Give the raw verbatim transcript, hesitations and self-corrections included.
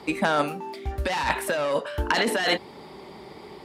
come back. So I decided